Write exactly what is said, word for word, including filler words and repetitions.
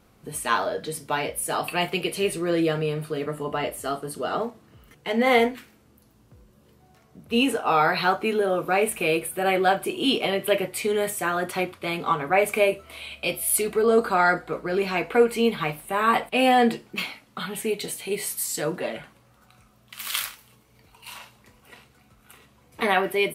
the salad just by itself. And I think it tastes really yummy and flavorful by itself as well. And then these are healthy little rice cakes that I love to eat, and it's like a tuna salad type thing on a rice cake. It's super low carb, but really high protein, high fat, and honestly, it just tastes so good. And I would say it's